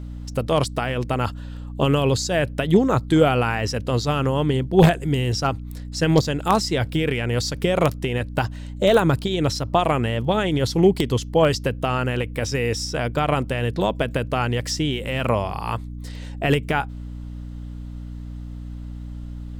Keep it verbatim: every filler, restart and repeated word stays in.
Sitä torstai-iltana on ollut se, että junatyöläiset on saanut omiin puhelimiinsa semmoisen asiakirjan, jossa kerrottiin, että elämä Kiinassa paranee vain, jos lukitus poistetaan, eli siis karanteenit lopetetaan ja Xi eroaa. Eli